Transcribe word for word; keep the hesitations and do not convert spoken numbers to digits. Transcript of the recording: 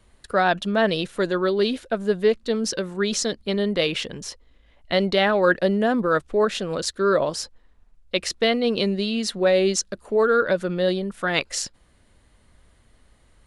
prescribed money for the relief of the victims of recent inundations and dowered a number of portionless girls, expending in these ways a quarter of a million francs.